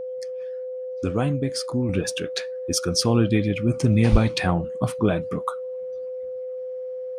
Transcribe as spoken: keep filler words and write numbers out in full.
The Rhinebeck School District is consolidated with the nearby town of Gladbrook.